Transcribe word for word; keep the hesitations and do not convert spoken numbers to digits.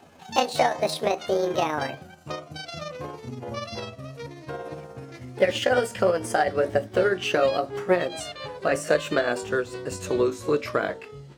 Headshot the Schmidt-themed gallery. Their shows coincide with the third show of Prince by such masters as Toulouse-Lautrec,